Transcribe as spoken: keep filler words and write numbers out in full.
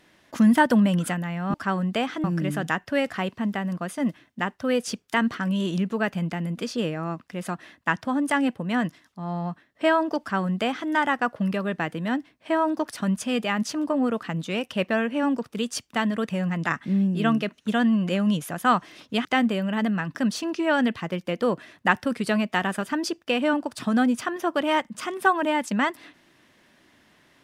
군사동맹이잖아요. 가운데 한 음. 그래서 나토에 가입한다는 것은 나토의 집단 방위의 일부가 된다는 뜻이에요. 그래서 나토 헌장에 보면 어, 회원국 가운데 한 나라가 공격을 받으면 회원국 전체에 대한 침공으로 간주해 개별 회원국들이 집단으로 대응한다. 음. 이런 게 이런 내용이 있어서 이 집단 대응을 하는 만큼 신규 회원을 받을 때도 나토 규정에 따라서 삼십 개 회원국 전원이 참석을 해야 찬성을 해야지만